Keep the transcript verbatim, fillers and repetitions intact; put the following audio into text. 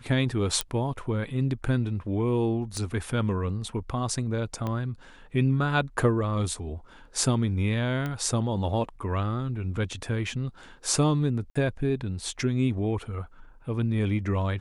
came to a spot where independent worlds of ephemerans were passing their time in mad carousal, some in the air, some on the hot ground and vegetation, some in the tepid and stringy water of a nearly dried